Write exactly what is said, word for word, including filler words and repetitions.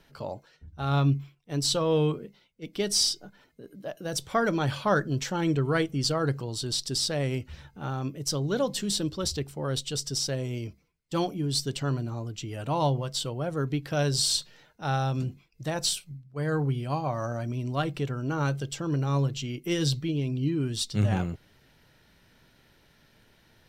Um, and so it gets, that, that's part of my heart in trying to write these articles, is to say, um, it's a little too simplistic for us just to say, don't use the terminology at all whatsoever, because um, that's where we are. I mean, like it or not, the terminology is being used mm-hmm. that